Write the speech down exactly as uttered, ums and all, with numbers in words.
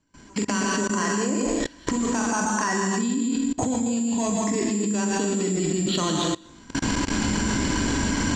pour nous capables à lire combien comme que l'immigration de change.